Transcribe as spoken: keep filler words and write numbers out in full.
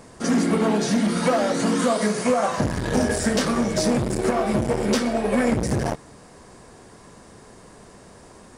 But on G fives, I'm talking fly. Boots and blue jeans, party fucking new rings.